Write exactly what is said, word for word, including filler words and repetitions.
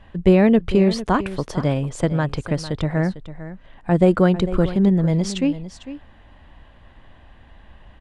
"The Baron appears Baron thoughtful appears today," thoughtful said Monte Cristo to her. "Are they going Are to they put going him in the ministry?" ministry?